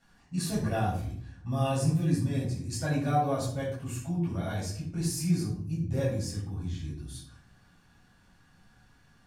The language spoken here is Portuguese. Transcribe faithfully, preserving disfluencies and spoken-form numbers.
Isso é grave, mas infelizmente está ligado a aspectos culturais que precisam e devem ser corrigidos.